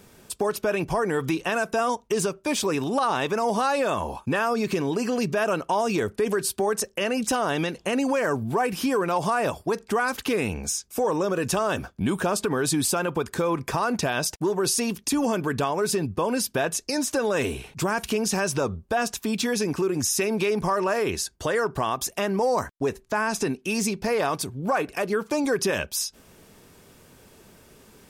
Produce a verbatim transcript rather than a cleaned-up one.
Sports betting partner of the N F L is officially live in Ohio. Now you can legally bet on all your favorite sports anytime and anywhere right here in Ohio with DraftKings. For a limited time, new customers who sign up with code CONTEST will receive two hundred dollars in bonus bets instantly. DraftKings has the best features including same-game parlays, player props, and more with fast and easy payouts right at your fingertips.